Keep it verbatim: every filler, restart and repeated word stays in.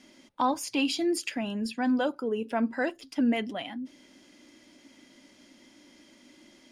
All station's trains run locally from Perth to Midland.